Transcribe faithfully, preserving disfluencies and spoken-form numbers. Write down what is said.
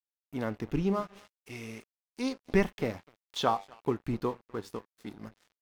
in anteprima, e, e perché ci ha colpito questo film.